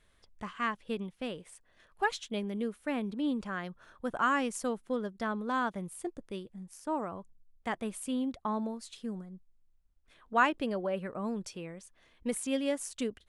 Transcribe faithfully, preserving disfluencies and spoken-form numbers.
the half-hidden face, questioning the new friend meantime, with eyes so full of dumb love and sympathy and sorrow that they seemed almost human. Wiping away her own tears, Miss Celia stooped